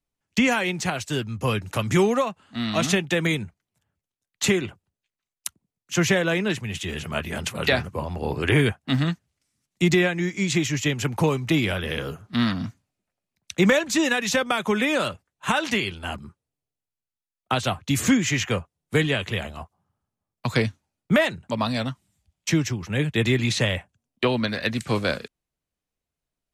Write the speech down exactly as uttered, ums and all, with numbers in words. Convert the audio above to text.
De har indtastet dem på en computer mm-hmm. og sendt dem ind til Social- og Indrigsministeriet, som er de ansvarshavende ja. på området, ikke? Mm-hmm. I det her nye I C-system, som K M D har lavet. Mm. I mellemtiden har de så makuleret halvdelen af dem. Altså, de fysiske vælgererklæringer. Okay. Men... Hvor mange er der? tyve tusind, ikke? Det er det, jeg lige sagde. Jo, men er de på hver...